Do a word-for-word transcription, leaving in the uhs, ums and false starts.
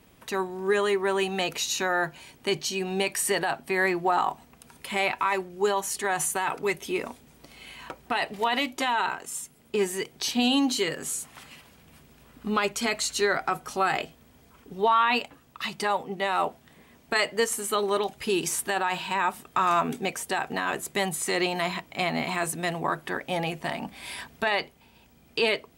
to really, really make sure that you mix it up very well. Okay, I will stress that with you. But what it does is it changes my texture of clay. Why? I don't know. But this is a little piece that I have um, mixed up. Now it's been sitting and it hasn't been worked or anything. But it